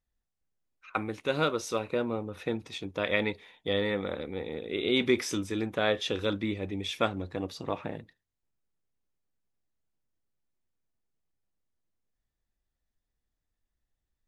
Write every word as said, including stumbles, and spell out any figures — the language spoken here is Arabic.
حملتها بس بعد كده ما ما فهمتش انت يعني. يعني ما- ما- ايه بيكسلز اللي انت قاعد شغال بيها دي؟ مش فاهمك انا بصراحة يعني.